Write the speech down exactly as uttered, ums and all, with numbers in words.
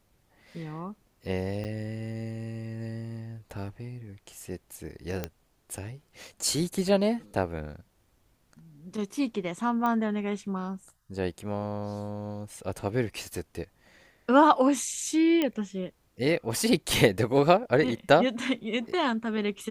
いいよ。えー、食べる季節。いや、在地域じゃね多分。じゃあ地域でさんばんでお願いします。じゃあ行きまーす。あ、食べる季節って。うわ、惜しい、私。え、惜しいっけどこがあれ言っえ、た言った、言ったやん、食べる季